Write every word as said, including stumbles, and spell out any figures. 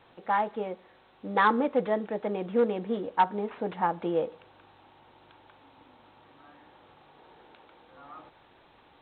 निकाय के नामित जनप्रतिनिधियों ने भी अपने सुझाव दिए।